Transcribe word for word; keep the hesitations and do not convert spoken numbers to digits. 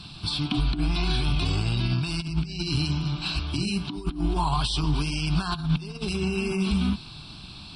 She could then maybe it would wash away my pain.